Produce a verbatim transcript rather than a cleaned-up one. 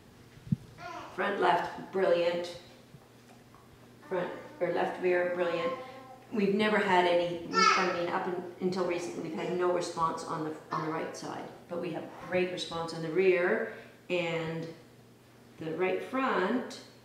Front left, brilliant. Front or left rear, brilliant. We've never had any, I mean, up in, until recently, we've had no response on the on the right side, but we have great response on the rear, and the right front